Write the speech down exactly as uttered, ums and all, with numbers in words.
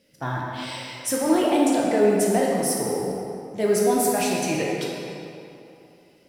Fine. So when I ended up going to medical school, there was one specialty that